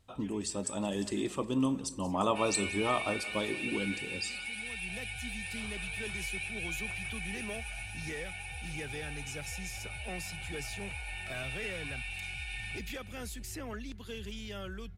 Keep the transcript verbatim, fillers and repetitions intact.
Durchsatz einer L T E-Verbindung ist normalerweise höher als bei U M T S. L'activité inhabituelle des secours aux hôpitaux du Léman. Hier, il y avait un exercice en situation réelle. Et puis après un succès en librairie, un lot